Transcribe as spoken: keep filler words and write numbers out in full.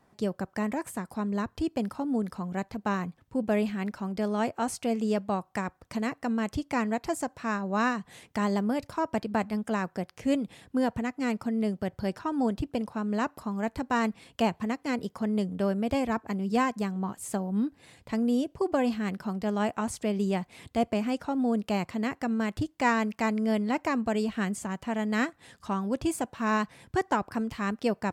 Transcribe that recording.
เกี่ยวกับการรักษาความลับที่เป็นข้อมูลของรัฐบาลผู้บริหารของ Deloitte Australia บอกกับคณะกรรมาธิการรัฐสภาว่าการละเมิดข้อปฏิบัติดังกล่าวเกิดขึ้นเมื่อพนักงานคนหนึ่งเปิดเผยข้อมูลที่เป็นความลับของรัฐบาลแก่พนักงานอีกคนหนึ่งโดยไม่ได้รับอนุญาตอย่างเหมาะสมทั้งนี้ผู้บริหารของ Deloitte Australia ได้ไปให้ข้อมูลแก่คณะกรรมาธิการการเงินและการบริหารสาธารณะของวุฒิสภาเพื่อตอบคำถามเกี่ยวกับ